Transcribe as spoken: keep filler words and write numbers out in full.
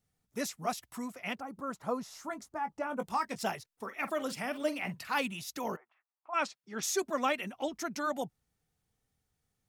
This rust-proof anti-burst hose shrinks back down to pocket size for effortless handling and tidy storage. Plus, your super light and ultra-durable